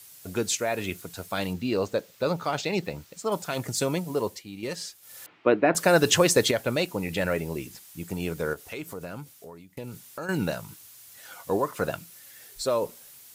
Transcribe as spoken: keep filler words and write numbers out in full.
a good strategy for to finding deals that doesn't cost you anything. It's a little time consuming, a little tedious, but that's kind of the choice that you have to make when you're generating leads. You can either pay for them or you can earn them or work for them. So